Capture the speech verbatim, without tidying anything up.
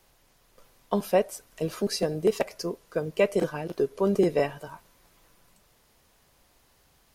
En fait, elle fonctionne de facto comme cathédrale de Pontevedra.